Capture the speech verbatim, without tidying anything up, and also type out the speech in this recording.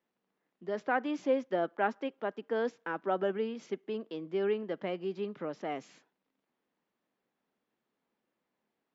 The study says the plastic particles are probably seeping in during the packaging process.